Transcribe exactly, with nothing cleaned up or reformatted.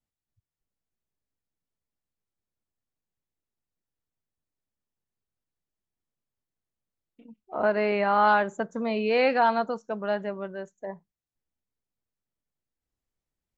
अरे यार सच में ये गाना तो उसका बड़ा जबरदस्त है।